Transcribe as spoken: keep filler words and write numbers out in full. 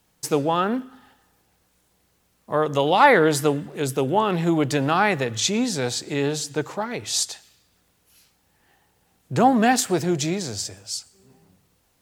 the one, or the liar is the, is the one who would deny that Jesus is the Christ. Don't mess with who Jesus is.